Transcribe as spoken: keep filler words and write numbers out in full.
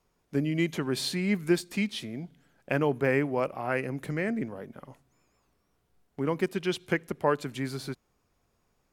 then you need to receive this teaching and obey what I am commanding right now. We don't get to just pick the parts of Jesus'